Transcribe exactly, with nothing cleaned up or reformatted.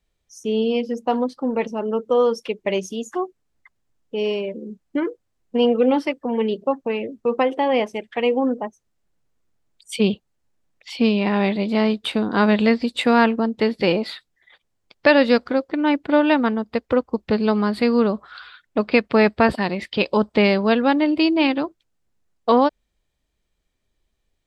Sí, eso estamos conversando todos, que preciso. eh, ¿mm? Ninguno se comunicó, fue, fue falta de hacer preguntas. Sí, sí, haber ella dicho, haberles dicho algo antes de eso. Pero yo creo que no hay problema, no te preocupes, lo más seguro, lo que puede pasar es que o te devuelvan el dinero o